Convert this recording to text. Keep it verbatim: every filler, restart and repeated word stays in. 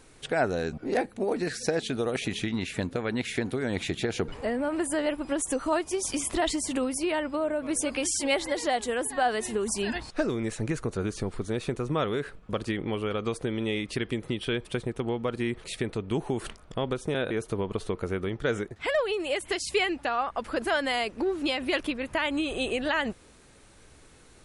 Szkoda. Jak młodzież chce, czy dorośli, czy inni świętować, niech świętują, niech się cieszą. Mamy zamiar po prostu chodzić i straszyć ludzi, albo robić jakieś śmieszne rzeczy, rozbawiać ludzi. Halloween jest angielską tradycją obchodzenia święta zmarłych. Bardziej może radosny, mniej cierpiętniczy. Wcześniej to było bardziej święto duchów, a obecnie jest to po prostu okazja do imprezy. Halloween jest to święto obchodzone głównie w Wielkiej Brytanii i Irlandii.